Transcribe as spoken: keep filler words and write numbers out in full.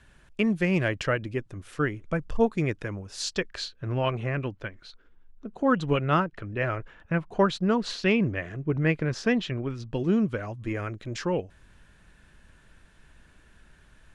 In vain I tried to get them free by poking at them with sticks and long-handled things. The cords would not come down, and of course no sane man would make an ascension with his balloon valve beyond control.